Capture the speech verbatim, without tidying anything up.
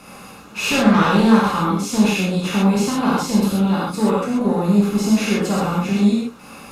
圣玛利亚堂现时已成为香港现存两座中国文艺复兴式教堂之一。